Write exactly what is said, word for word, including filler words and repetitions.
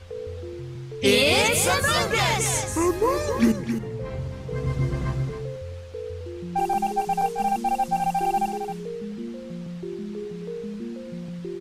It's Among Us!